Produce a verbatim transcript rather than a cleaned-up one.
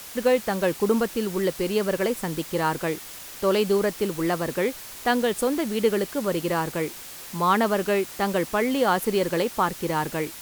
அவர்கள் தங்கள் குடும்பத்தில் உள்ள பெரியவர்களை சந்திக்கிறார்கள். தொலைதூரத்தில் உள்ளவர்கள் தங்கள் சொந்த வீடுகளுக்கு வருகிறார்கள். மாணவர்கள் தங்கள் பள்ளி ஆசிரியர்களை பார்க்கிறார்கள்.